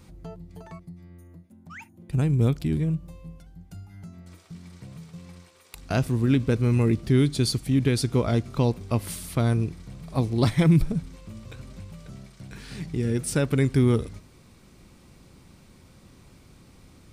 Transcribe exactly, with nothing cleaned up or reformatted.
Can I milk you again? I have a really bad memory too. Just a few days ago I called a fan a lamb. Yeah, it's happening to... Uh,